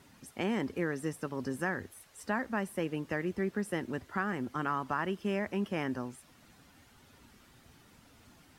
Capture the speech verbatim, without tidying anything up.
and irresistible desserts. Start by saving thirty-three percent with Prime on all body care and candles.